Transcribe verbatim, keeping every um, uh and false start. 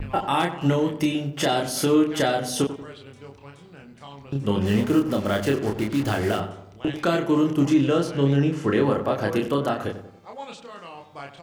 आठ णव तीन चार स चार स नोंदणीकृत नंबराचेर ओ टी पी धाडला. उपकार करून तुजी लस नोंदणी फुडें व्हरपा खातीर तो दाखय.